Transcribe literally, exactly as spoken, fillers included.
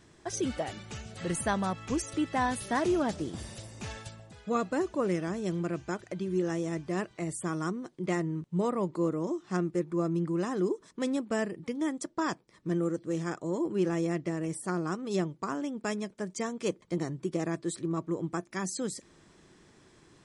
Washington, bersama Puspita Sariwati. Wabah kolera yang merebak di wilayah Dar es Salaam dan Morogoro hampir dua minggu lalu menyebar dengan cepat. Menurut W H O, wilayah Dar es Salaam yang paling banyak terjangkit dengan tiga ratus lima puluh empat kasus.